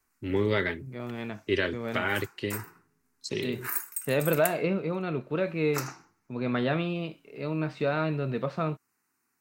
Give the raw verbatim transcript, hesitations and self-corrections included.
Muy bacán. Qué buena, ir al buena. parque. Sí. sí. sí es verdad, es, es una locura que como que Miami es una ciudad en donde pasan